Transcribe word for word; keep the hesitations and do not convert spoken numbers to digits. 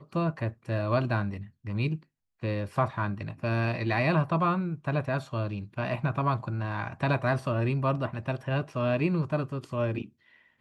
قطة كانت والدة عندنا، جميل، في السطح عندنا. فالعيالها طبعا تلات عيال صغيرين، فاحنا طبعا كنا تلات عيال صغيرين برضه، احنا تلات عيال صغيرين وتلات عيال صغيرين.